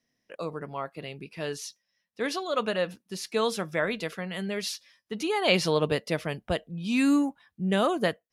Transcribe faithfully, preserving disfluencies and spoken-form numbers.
over to marketing, because there's a little bit of, the skills are very different and there's, the D N A is a little bit different, but you know that